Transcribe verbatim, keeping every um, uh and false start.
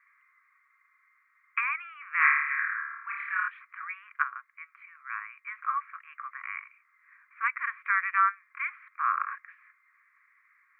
Any vector which goes three up and two right is also equal to A. So I could have started on this box